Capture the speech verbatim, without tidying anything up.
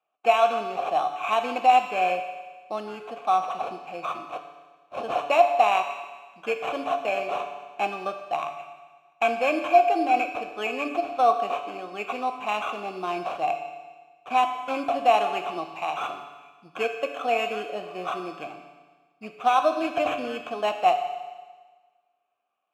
doubting yourself, having a bad day, or need to foster some patience. So step back, get some space, and look back. And then take a minute to bring into focus the original passion and mindset. Tap into that original passion. Get the clarity of vision again. You probably just need to let that